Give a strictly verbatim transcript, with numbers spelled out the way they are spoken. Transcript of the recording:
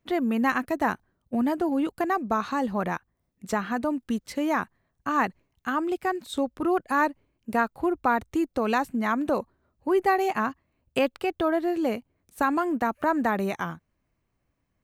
ᱨᱮ ᱢᱮᱱᱟᱜ ᱟᱠᱟᱫᱟ ᱚᱱᱟ ᱫᱚ ᱦᱩᱭᱩᱜ ᱠᱟᱱᱟ ᱵᱟᱦᱟᱞ ᱦᱚᱨᱟ, ᱡᱟᱦᱟᱸ ᱫᱚᱢ ᱯᱤᱪᱷᱟᱹᱭᱟ ᱟᱨ ᱟᱢ ᱞᱮᱠᱟᱱ ᱥᱳᱯᱨᱳᱫ ᱟᱨ ᱜᱟᱹᱠᱷᱩᱲ ᱯᱟᱨᱛᱷᱤ ᱛᱚᱞᱟᱥ ᱧᱟᱢ ᱫᱚ ᱦᱩᱭ ᱫᱟᱲᱮᱭᱟᱜᱼᱟ ᱮᱴᱠᱮᱴᱚᱬᱮ ᱨᱮᱞᱮ ᱥᱟᱢᱟᱝ ᱫᱟᱯᱨᱟᱢ ᱫᱟᱲᱮᱭᱟᱜᱼᱟ ᱾